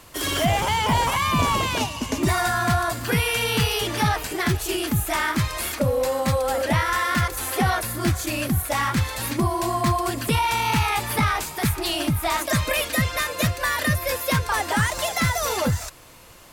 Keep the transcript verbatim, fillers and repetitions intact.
Новый год к нам мчится, скоро все случится. Сбудется, что снится, что придет нам Дед Мороз и всем подарки дадут.